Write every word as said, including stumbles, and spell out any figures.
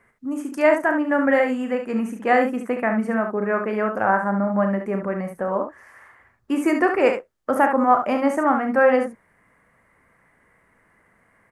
Ni siquiera está mi nombre ahí, de que ni siquiera dijiste que a mí se me ocurrió que llevo trabajando un buen de tiempo en esto. Y siento que, o sea, como en ese momento eres